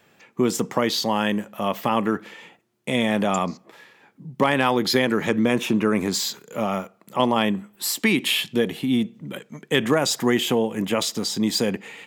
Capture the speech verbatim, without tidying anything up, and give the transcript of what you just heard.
who is the Priceline uh, founder. And um, Brian Alexander had mentioned during his uh, online speech that he addressed racial injustice, and he said,